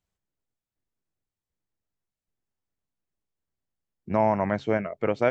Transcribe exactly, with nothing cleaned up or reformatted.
No, no me suena, pero ¿sabes?